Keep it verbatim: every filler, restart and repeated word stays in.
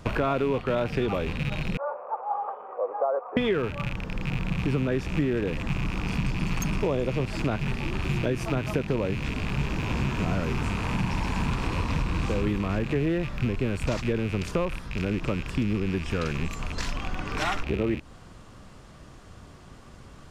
Car do across here, boy. Well, we got a pier. There's some nice pier there. Oh, yeah, that's some snack. Nice snack set away. Alright. So we're my hiker here, making a stop getting some stuff, and then we continue in the journey. You know, we